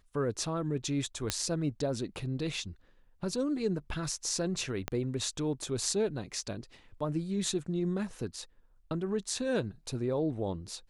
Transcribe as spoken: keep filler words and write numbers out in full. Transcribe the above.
for a time reduced to a semi-desert condition, has only in the past century been restored to a certain extent by the use of new methods and a return to the old ones.